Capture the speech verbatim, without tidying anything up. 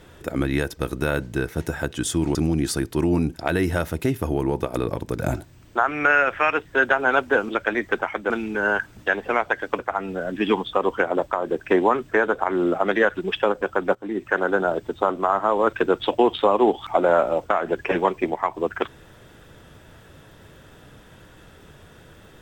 عمليات بغداد فتحت جسور ويسمون يسيطرون عليها، فكيف هو الوضع على الأرض الآن؟ نعم فارس، دعنا نبدأ من قليل. تتحدث من يعني سمعتك قبل عن الهجوم الصاروخي على قاعدة كي واحد. قيادة على العمليات المشتركة قبل قليل كان لنا اتصال معها وأكدت سقوط صاروخ على قاعدة كي واحد في محافظة كركوك.